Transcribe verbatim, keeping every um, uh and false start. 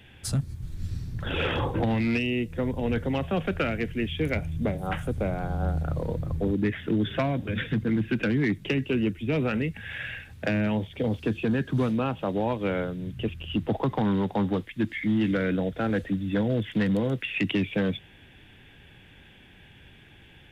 Ça? On est comme on a commencé en fait à réfléchir à ben en fait à, au, au sort de, de M. Thériault il y a quelques il y a plusieurs années. Euh, on, se, on se questionnait tout bonnement à savoir euh, qu'est-ce qui pourquoi qu'on qu'on le voit plus depuis le, longtemps à la télévision, au cinéma, puis c'est que c'est un